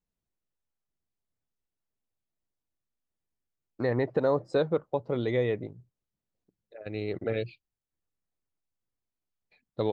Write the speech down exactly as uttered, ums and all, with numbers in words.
يعني انت ناوي تسافر الفترة اللي جاية دي؟ يعني ماشي. طب